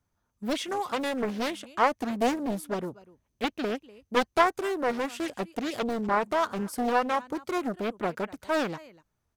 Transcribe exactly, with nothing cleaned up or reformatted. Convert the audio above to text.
વિષ્ણુ અને મહેશ આ ત્રિદેવનું સ્વરૂપ એટલે દત્તાત્રેય મહર્ષિ અત્રિ અને માતા અનસૂયાના પુત્ર રૂપે પ્રગટ થયેલા.